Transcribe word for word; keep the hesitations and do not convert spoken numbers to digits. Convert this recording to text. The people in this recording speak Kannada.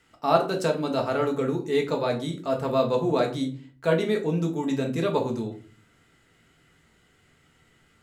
ಆರ್ದ್ರ ಚರ್ಮದ ಹರಳುಗಳು ಏಕವಾಗಿ ಅಥವಾ ಬಹುವಾಗಿ ಕಡಿಮೆ ಒಂದುಗೂಡಿದಂತಿರಬಹುದು.